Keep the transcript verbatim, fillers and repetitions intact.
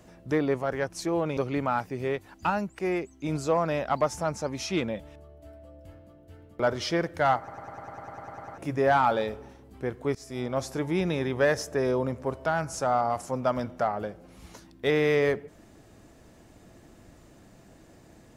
delle variazioni climatiche anche in zone abbastanza vicine. La ricerca ideale per questi nostri vini riveste un'importanza fondamentale e